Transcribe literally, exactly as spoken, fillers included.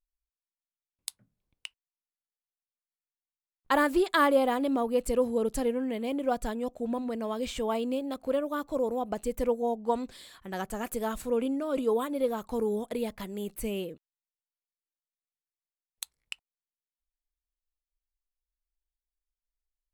Arathi a rĩera nĩ maugĩte rũhuho rũtarĩ rũnene nĩ rwatanywo kuma mwena wa gĩcũa-inĩ na kũrĩa rũgakorwo rwambatĩte rũgongo na gatagatĩ ga bũrũri, no riũa nĩ rĩgakorwo rĩakanĩte.